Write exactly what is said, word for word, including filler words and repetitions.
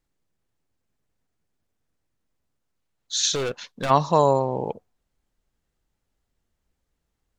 是，然后